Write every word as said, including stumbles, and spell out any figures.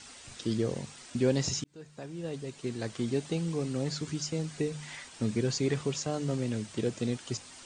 que yo, yo necesito esta vida ya que la que yo tengo no es suficiente, no quiero seguir esforzándome, no quiero tener que